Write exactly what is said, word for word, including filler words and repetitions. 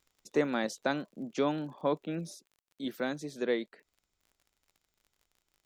En el sistema están John Hawkins y Francis Drake.